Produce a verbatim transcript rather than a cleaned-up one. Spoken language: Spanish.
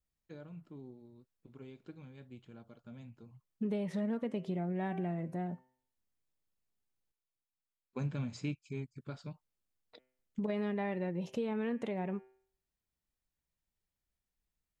Llegaron tu, tu proyecto que me habías dicho, el apartamento. De eso es lo que te quiero hablar, la verdad. Cuéntame, sí, ¿qué, qué pasó? Bueno, la verdad es que ya me lo entregaron